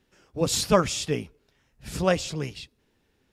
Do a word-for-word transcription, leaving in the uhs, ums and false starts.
was thirsty, fleshly